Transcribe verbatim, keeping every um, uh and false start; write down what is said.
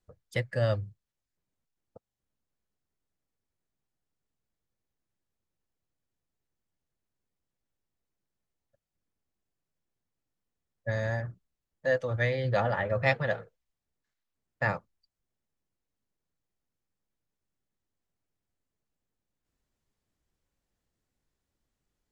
Chén cơm. À, thế tôi phải gỡ lại câu khác mới được. Sao?